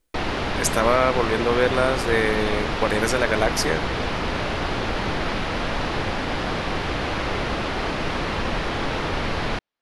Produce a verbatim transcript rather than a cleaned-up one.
Estaba volviendo a ver las de Guardianes de la Galaxia.